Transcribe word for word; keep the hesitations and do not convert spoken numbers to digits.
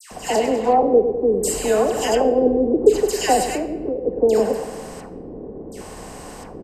Allez voir le film, allez voir le